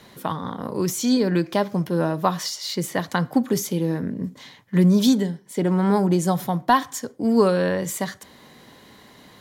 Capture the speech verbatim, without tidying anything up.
Enfin, aussi, le cap qu'on peut avoir chez certains couples, c'est le, le nid vide. C'est le moment où les enfants partent, où euh, certains